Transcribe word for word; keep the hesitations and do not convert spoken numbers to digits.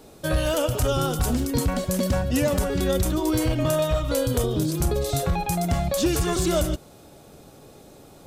Yeah, well, you're doing marvelous. Jesus, you're